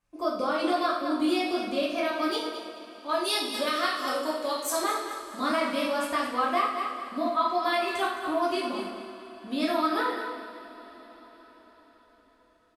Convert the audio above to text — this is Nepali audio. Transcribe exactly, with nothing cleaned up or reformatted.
को दैलोमा उभिएको देखेर पनि अन्य ग्राहकहरूको पक्षमा मलाई बेवास्ता गर्दा म अपमानित र क्रोधित भएँ। मेरो अनुहार